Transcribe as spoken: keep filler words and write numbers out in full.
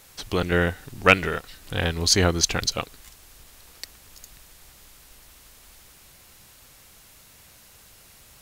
to Blender render, and we'll see how this turns out.